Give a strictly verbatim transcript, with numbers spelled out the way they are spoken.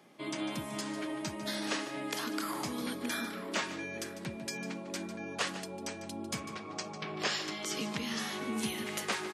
Тебя нет.